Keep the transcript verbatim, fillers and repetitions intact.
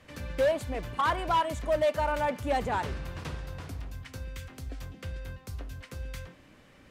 देश में भारी बारिश को लेकर अलर्ट किया जारी।